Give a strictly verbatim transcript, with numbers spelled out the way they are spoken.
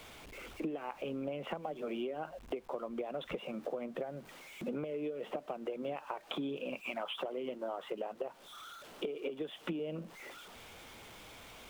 La inmensa mayoría de colombianos que se encuentran en medio de esta pandemia aquí en Australia y en Nueva Zelanda, eh, ellos piden